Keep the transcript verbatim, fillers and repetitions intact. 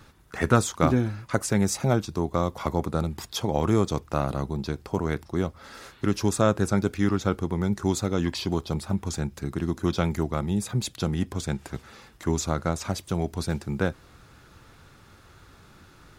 대다수가 네. 학생의 생활지도가 과거보다는 무척 어려워졌다라고 이제 토로했고요. 그리고 조사 대상자 비율을 살펴보면 교사가 육십오 점 삼 퍼센트, 그리고 교장 교감이 삼십 점 이 퍼센트, 교사가 사십 점 오 퍼센트인데